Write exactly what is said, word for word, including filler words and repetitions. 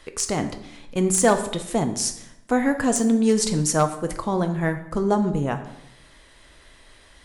extent in self-defense, for her cousin amused himself with calling her Columbia.